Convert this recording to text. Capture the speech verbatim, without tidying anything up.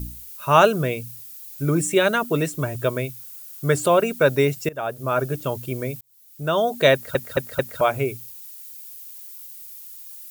हाल में, Louisiana police महिकमे Missouri प्रदेश जे राॼमार्ग चौकी में नओं क़ैदखानो आहे।